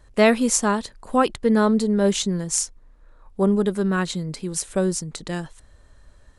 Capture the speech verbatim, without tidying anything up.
There he sat, quite benumbed and motionless. One would have imagined he was frozen to death.